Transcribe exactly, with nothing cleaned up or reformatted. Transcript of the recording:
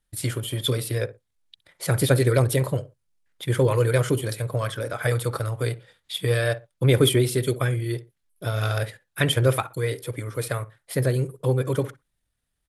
技术去做一些像计算机流量的监控，比如说网络流量数据的监控啊之类的。还有就可能会学，我们也会学一些就关于呃安全的法规，就比如说像现在英欧美欧洲